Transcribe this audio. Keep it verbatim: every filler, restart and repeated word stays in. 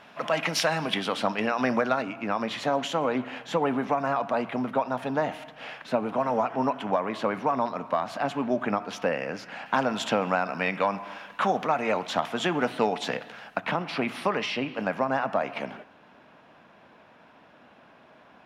bacon sandwiches or something, you know what I mean, we're late, you know what I mean. She said, oh, sorry, sorry, we've run out of bacon, we've got nothing left. So we've gone, all right, well, not to worry. So we've run onto the bus. As we're walking up the stairs, Alan's turned round at me and gone, cool, bloody hell, Tuffers, who would have thought it? A country full of sheep and they've run out of bacon.